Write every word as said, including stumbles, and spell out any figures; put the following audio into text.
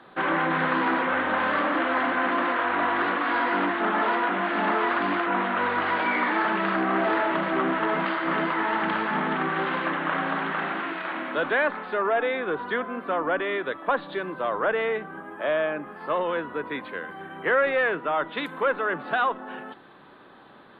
The desks are ready, the students are ready, the questions are ready, and so is the teacher. Here he is, our chief quizzer himself,